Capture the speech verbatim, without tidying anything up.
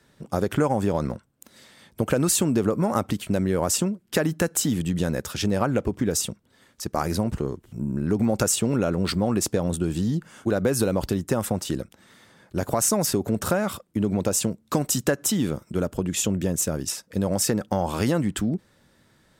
avec leur environnement. Donc la notion de développement implique une amélioration qualitative du bien-être général de la population. C'est par exemple l'augmentation, l'allongement de l'espérance de vie ou la baisse de la mortalité infantile. La croissance est au contraire une augmentation quantitative de la production de biens et de services et ne renseigne en rien du tout